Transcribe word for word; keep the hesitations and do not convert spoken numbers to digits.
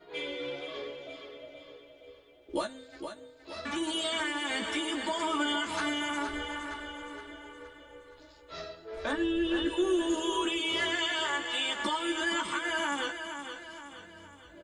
والذيات ضبحا فالموريات قدحا